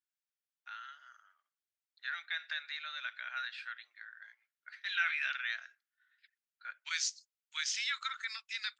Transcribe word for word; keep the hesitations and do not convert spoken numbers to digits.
Ah, yo nunca entendí lo de la caja de Schrödinger en en la vida real. Ca Pues pues sí, yo creo que no tiene